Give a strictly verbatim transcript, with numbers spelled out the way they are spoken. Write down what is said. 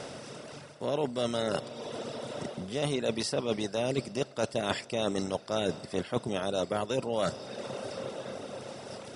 وربما جهل بسبب ذلك دقة أحكام النقاد في الحكم على بعض الرواة.